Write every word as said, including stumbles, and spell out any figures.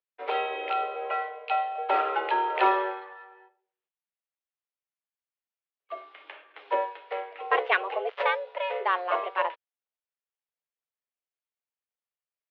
Partiamo come sempre dalla preparazione.